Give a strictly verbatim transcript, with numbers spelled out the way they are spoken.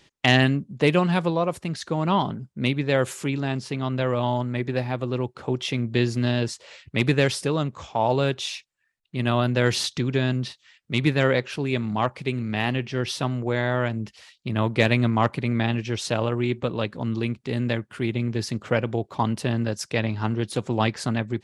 and they don't have a lot of things going on. Maybe they're freelancing on their own. Maybe they have a little coaching business. Maybe they're still in college, you know, and they're a student. Maybe they're actually a marketing manager somewhere and, you know, getting a marketing manager salary, but like on LinkedIn, they're creating this incredible content that's getting hundreds of likes on every